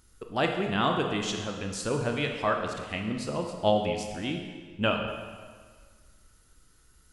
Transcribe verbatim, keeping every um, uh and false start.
But likely now that they should have been so heavy at heart as to hang themselves, all these three? No.